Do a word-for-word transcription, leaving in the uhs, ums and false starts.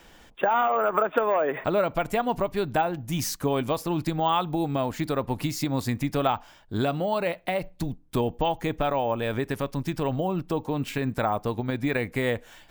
Ciao, un abbraccio a voi. Allora, partiamo proprio dal disco. Il vostro ultimo album, uscito da pochissimo, si intitola L'amore è tutto, poche parole. Avete fatto un titolo molto concentrato, come dire che